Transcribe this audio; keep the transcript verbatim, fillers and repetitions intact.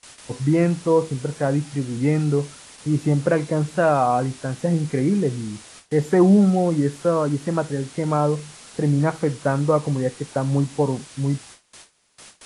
los vientos, siempre se va distribuyendo y siempre alcanza a distancias increíbles, y ese humo y, eso, y ese material quemado termina afectando a comunidades que están muy por muy